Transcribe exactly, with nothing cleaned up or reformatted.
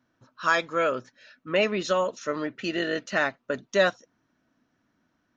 High growth may result from repeated attack, but death